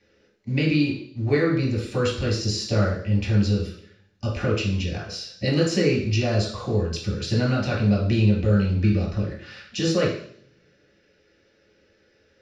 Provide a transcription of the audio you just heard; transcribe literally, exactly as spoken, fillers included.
maybe where would be the first place to start in terms of approaching jazz? And let's say jazz chords first. And I'm not talking about being a burning bebop player. Just like